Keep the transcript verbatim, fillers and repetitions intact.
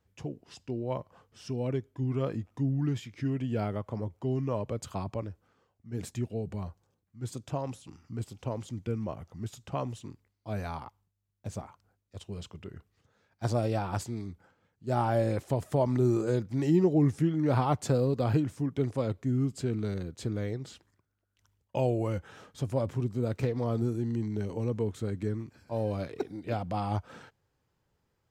To store, sorte gutter i gule security-jakker kommer gående op ad trapperne, mens de råber, mister Thompson, mister Thompson Denmark, mister Thompson. Og jeg, altså, jeg troede, jeg skulle dø. Altså, jeg er sådan, jeg er forformlet. Den ene rullefilm, jeg har taget, der er helt fuldt, den får jeg givet til, til Lance. Og øh, så får jeg puttet det der kamera ned i mine øh, underbukser igen. Og øh, jeg er bare...